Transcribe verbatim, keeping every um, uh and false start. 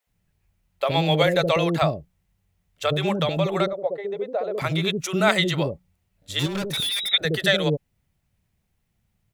ତମ ମୋବାଇଲଟା ତଳୁ ଉଠାଅ। ଯଦି ମୁଁ ଡମ୍ବଲ ଗୁଡାକ ପକେଇଦେବି ତାହେଲେ ଭାଙ୍ଗିକି ଚୂନା ହେଇଯିବ। ଜିମ୍‌ରେ ଥିଲେ ଦେଖିଚାହିଁ ରୁହ।